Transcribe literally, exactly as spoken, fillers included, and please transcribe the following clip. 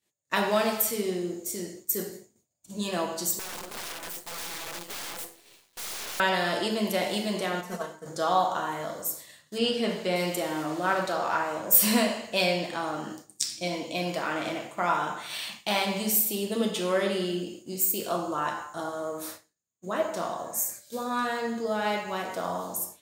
I wanted to, to, to, you know, just trying to, even, da- even down to like the doll aisles. We have been down a lot of doll aisles in, um, in, in Ghana and Accra. And you see the majority, you see a lot of white dolls, blonde, blue-eyed white dolls.